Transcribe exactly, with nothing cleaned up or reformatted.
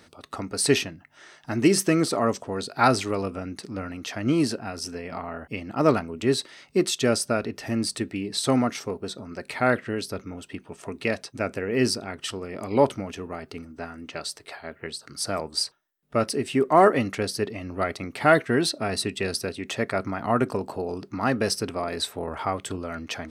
about composition. And these things are, of course, as relevant learning Chinese as they are in other languages. It's just that it tends to be so much focus on the characters that most people forget that there is actually a lot more to writing than just the characters themselves. But if you are interested in writing characters, I suggest that you check out my article called My Best Advice for How to Learn Chinese